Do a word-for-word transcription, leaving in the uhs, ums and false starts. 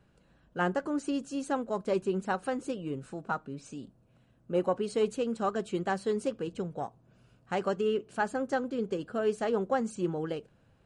蘭德公司資深國際政策分析員庫珀表示，美國必須清楚嘅傳達信息俾中國，喺嗰啲發生爭端地區使用軍事武力，